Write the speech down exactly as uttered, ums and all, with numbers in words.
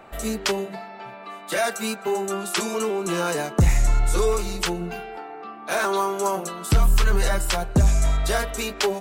People, chat people, soon on the eye, so evil. And one won't suffer me extra. Chat people.